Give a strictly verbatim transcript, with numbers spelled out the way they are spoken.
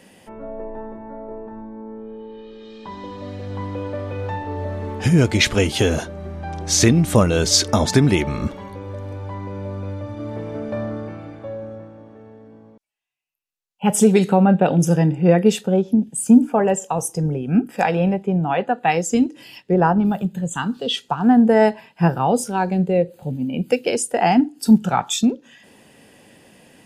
Hörgespräche. Sinnvolles aus dem Leben. Herzlich willkommen bei unseren Hörgesprächen Sinnvolles aus dem Leben. Für all jene, die neu dabei sind, wir laden immer interessante, spannende, herausragende, prominente Gäste ein zum Tratschen.